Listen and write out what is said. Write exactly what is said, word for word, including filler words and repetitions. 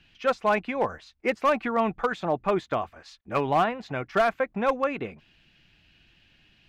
just like yours. It's like your own personal post office. No lines, no traffic, no waiting.